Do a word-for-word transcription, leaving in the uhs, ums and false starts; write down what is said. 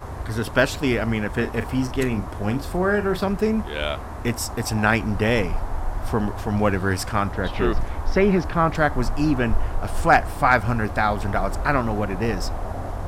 Because especially, I mean, if it, if he's getting points for it or something, yeah, it's it's a night and day from from whatever his contract is. Say his contract was even a flat five hundred thousand dollars. I don't know what it is.